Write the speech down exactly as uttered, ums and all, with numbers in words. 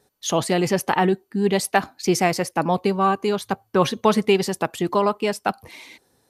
sosiaalisesta älykkyydestä, sisäisestä motivaatiosta, positiivisesta psykologiasta,